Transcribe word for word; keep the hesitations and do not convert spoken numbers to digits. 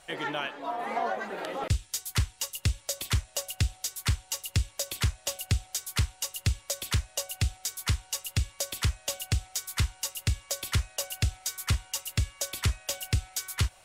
Good night.